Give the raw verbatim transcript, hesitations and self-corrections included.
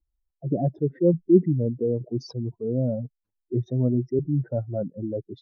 اگه اطرافیام ببینن دارم غصه می‌خورم، احتمال زیاد می‌فهمن علتش.